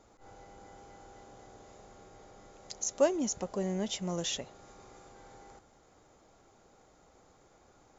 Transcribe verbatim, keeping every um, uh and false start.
спой мне спокойной ночи малыши